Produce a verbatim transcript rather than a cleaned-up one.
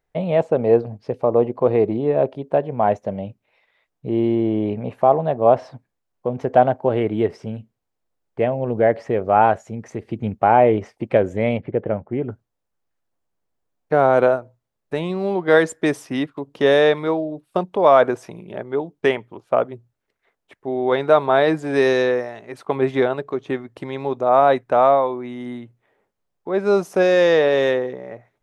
Tem essa mesmo, você falou de correria, aqui tá demais também. E me fala um negócio, quando você tá na correria assim, tem algum lugar que você vá assim, que você fica em paz, fica zen, fica tranquilo? Cara, tem um lugar específico que é meu santuário, assim, é meu templo, sabe? Tipo, ainda mais é, esse começo de ano que eu tive que me mudar e tal, e coisas é,